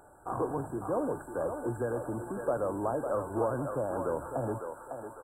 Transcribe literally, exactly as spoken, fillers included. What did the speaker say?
But what you don't expect is that it can keep by the light of one candle. And it's